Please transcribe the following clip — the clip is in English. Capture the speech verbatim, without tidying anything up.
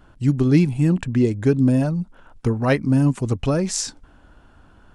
You believe him to be a good man, the right man for the place?